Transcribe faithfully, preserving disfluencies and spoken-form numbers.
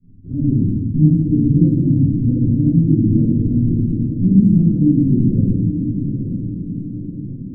Manscaped just launched their brand new carpet package, Inside the Manscaped program.